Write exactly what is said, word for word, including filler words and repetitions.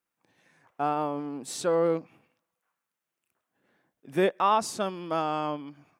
Um, so there are some um,